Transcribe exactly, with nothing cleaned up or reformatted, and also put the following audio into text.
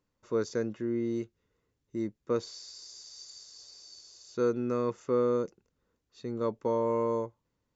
for a century he personified Singapore